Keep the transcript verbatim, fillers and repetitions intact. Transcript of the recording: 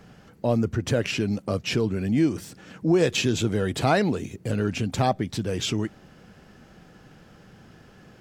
on the protection of children and youth, which is a very timely and urgent topic today. So we're